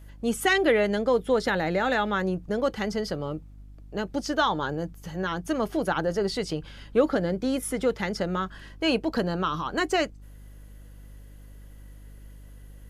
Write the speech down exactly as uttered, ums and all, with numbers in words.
你三个人能够坐下来聊聊吗？你能够谈成什么？那不知道嘛？那那这么复杂的这个事情，有可能第一次就谈成吗？那也不可能嘛，哈。那在